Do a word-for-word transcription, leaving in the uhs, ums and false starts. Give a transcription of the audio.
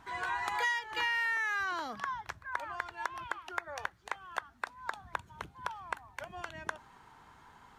Good girl. Come on, Emma, good girl. Come on, Emma.